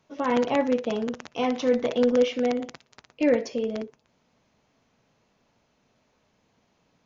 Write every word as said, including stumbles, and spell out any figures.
"Simplifying everything," answered the Englishman, irritated.